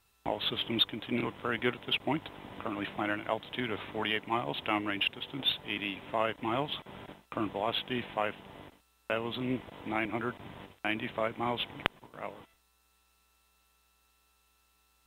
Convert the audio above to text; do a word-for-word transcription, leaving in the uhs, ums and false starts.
All systems continue to look very good at this point. Currently flying at an altitude of forty-eight miles, downrange distance eighty-five miles, current velocity five thousand nine hundred ninety-five miles per hour.